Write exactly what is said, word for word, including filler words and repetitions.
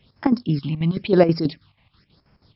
and easily manipulated.